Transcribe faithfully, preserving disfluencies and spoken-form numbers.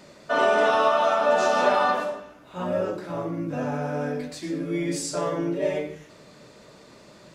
I'll come back to you someday.